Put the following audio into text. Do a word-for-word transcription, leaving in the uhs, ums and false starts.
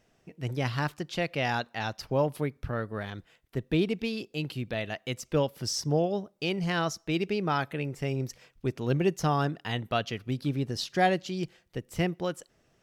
then you have to check out our twelve-week program, the B two B Incubator. It's built for small, in-house B two B marketing teams with limited time and budget. We give you the strategy, the templates,